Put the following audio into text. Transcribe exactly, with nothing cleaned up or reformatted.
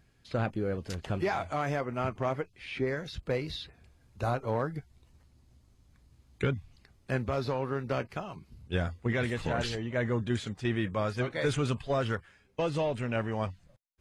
So happy you were able to come. Yeah, I have a nonprofit, share space dot org. Good. And buzz aldrin dot com. Yeah, we got to get you out of here. You got to go do some T V, Buzz. Okay. This was a pleasure. Buzz Aldrin, everyone.